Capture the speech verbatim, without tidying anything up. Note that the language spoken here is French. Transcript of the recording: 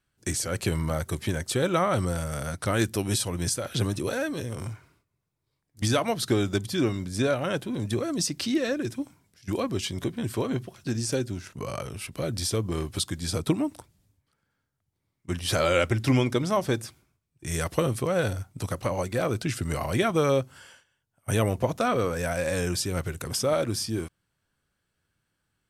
Et c'est vrai que ma copine actuelle, là, elle m'a, quand elle est tombée sur le message, elle m'a dit, ouais, mais... Bizarrement, parce que d'habitude, elle me disait rien et tout. Elle me dit, ouais, mais c'est qui elle et tout. Je dis, ouais, bah, je suis une copine. Il fait, ouais, mais pourquoi tu as dit ça et tout. Je dis, bah, je sais pas, elle dit ça bah, parce qu'elle dit ça à tout le monde. Quoi. Elle, dit ça, elle appelle tout le monde comme ça, en fait. Et après, elle me fait, ouais. Donc après, elle regarde et tout. Je fais, mais regarde, euh, regarde mon portable. Et elle aussi, elle m'appelle comme ça. Elle aussi. Euh...